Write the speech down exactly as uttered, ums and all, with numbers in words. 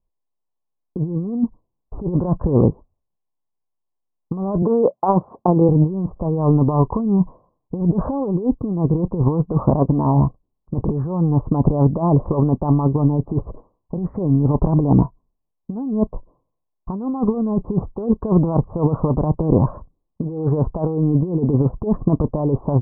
Зимин сереброкрылый. Молодой ас Алердин стоял на балконе и вдыхал летний нагретый воздух Арагная, напряженно смотря вдаль, словно там могло найтись решение его проблемы. Но нет, оно могло найтись только в дворцовых лабораториях, где уже вторую неделю безуспешно пытались создать